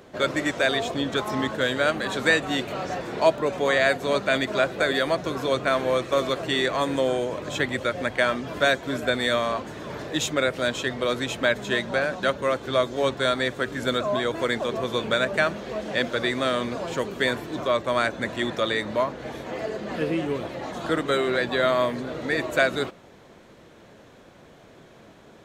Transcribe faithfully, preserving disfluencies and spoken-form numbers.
A digitális Ninja című könyvem, és az egyik apropóját Zoltánik lette, ugye Matok Zoltán volt az, aki annó segített nekem felküzdeni a ismeretlenségből az ismertségbe. Gyakorlatilag volt olyan év, hogy tizenöt millió forintot hozott be nekem, én pedig nagyon sok pénzt utaltam át neki utalékba. Ez így volt. Körülbelül egy olyan négyszázötven